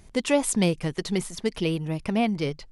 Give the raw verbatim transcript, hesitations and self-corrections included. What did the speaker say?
the dressmaker that Missus Maclean recommended.